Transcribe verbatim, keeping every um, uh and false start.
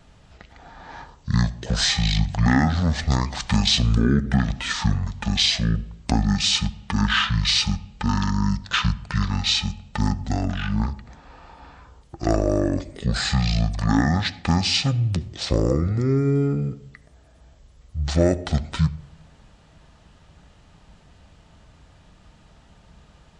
И ако се загледаш в някакви, те са много дърти филми, те са от петдесетте, шейсетте, четиридесетте даже. А, ако се загледаш, те са буквално два пъти